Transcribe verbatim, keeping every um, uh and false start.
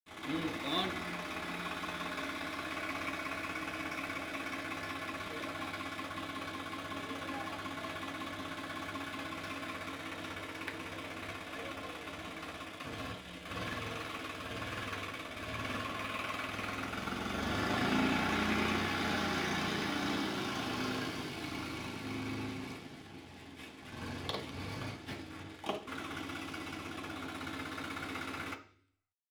हम्म, कौन?